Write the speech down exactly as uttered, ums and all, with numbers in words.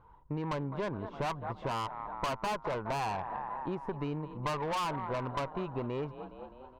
निमंजन शब्द से पता चलता है इस दिन भगवान गणपति गणेश